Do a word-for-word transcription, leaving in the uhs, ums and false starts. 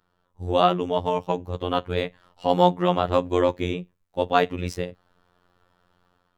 হোৱা লোমহৰ্ষক ঘটনাটোৱে সমগ্ৰ মাধৱগড়কেই কঁপাই তুলিছে।